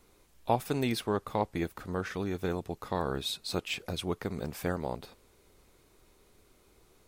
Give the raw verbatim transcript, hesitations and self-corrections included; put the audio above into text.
Often these were a copy of commercially available cars such as Wickham and Fairmont.